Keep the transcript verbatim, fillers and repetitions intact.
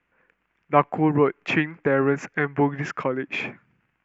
Duku Road, Chin Terrace and Bugis College.